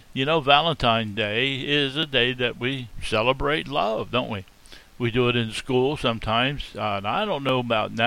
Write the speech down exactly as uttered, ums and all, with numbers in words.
You know, Valentine's Day is a day that we celebrate love, don't we? We do it in school sometimes. Uh, and I don't know about